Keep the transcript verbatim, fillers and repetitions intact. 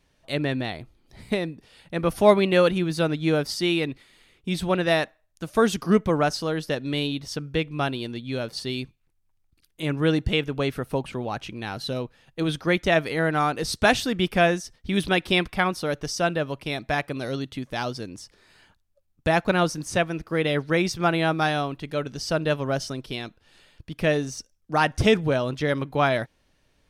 M M A. And and before we know it, he was on the U F C, and he's one of that the first group of wrestlers that made some big money in the U F C and really paved the way for folks we're watching now. So it was great to have Aaron on, especially because he was my camp counselor at the Sun Devil camp back in the early two thousands. Back when I was in seventh grade, I raised money on my own to go to the Sun Devil wrestling camp because Rod Tidwell and Jerry Maguire